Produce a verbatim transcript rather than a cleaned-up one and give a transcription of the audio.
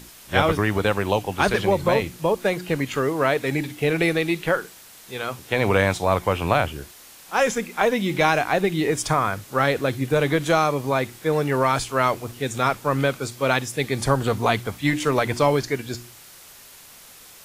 You have to agree with every local decision I think, well, he's both, made. Both things can be true, right? They needed Kennedy and they need Kurt. You know, Kenny would have answered a lot of questions last year. I just think I think you got it. I think you, it's time, right? Like you've done a good job of like filling your roster out with kids not from Memphis, but I just think in terms of like the future, like it's always good to just